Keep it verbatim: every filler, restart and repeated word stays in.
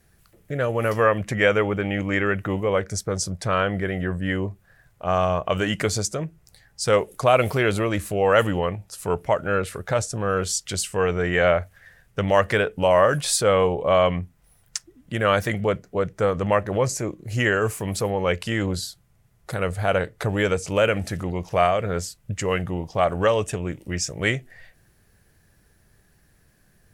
You know, whenever I'm together with a new leader at Google, I like to spend some time getting your view uh, of the ecosystem. So Cloud and Clear is really for everyone. It's for partners, for customers, just for the uh, the market at large. So, um, you know, I think what, what the, the market wants to hear from someone like you who's kind of had a career that's led him to Google Cloud and has joined Google Cloud relatively recently,